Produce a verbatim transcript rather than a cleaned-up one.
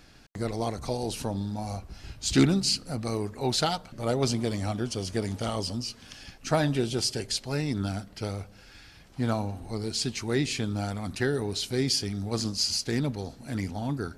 I got a lot of calls from uh, students about O S A P, but I wasn't getting hundreds, I was getting thousands. Trying to just explain that, uh, you know, the situation that Ontario was facing wasn't sustainable any longer.